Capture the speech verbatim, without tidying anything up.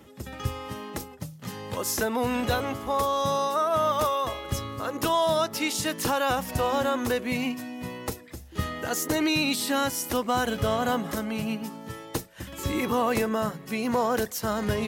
واسه موندن پات من دو آتیش طرف دارم، ببین دست نمیشه از تو بردارم، همین زیبای من بیمار طمعی